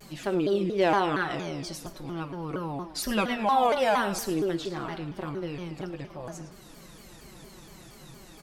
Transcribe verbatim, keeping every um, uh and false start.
di famiglia, e c'è stato un lavoro sulla memoria, sull'immaginare entrambe, entrambe le cose.